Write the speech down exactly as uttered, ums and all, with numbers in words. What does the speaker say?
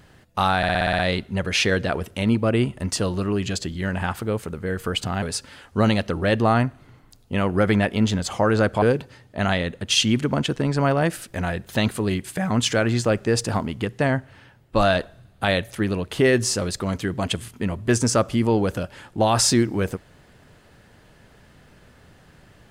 I never shared that with anybody until literally just a year and a half ago for the very first time. I was running at the red line, you know, revving that engine as hard as I could. And I had achieved a bunch of things in my life. And I had thankfully found strategies like this to help me get there. But I had three little kids. I was going through a bunch of, you know, business upheaval with a lawsuit with a